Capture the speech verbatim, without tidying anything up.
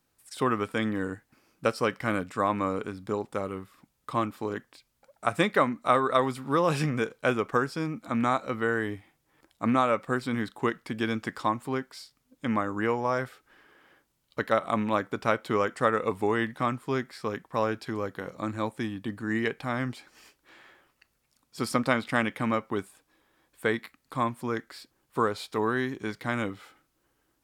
sort of a thing you're, that's like kind of drama is built out of conflict. I think I'm, I, I was realizing that as a person, I'm not a very, I'm not a person who's quick to get into conflicts in my real life. Like I, I'm like the type to like try to avoid conflicts, like probably to like an unhealthy degree at times. So sometimes trying to come up with fake conflicts for a story is kind of,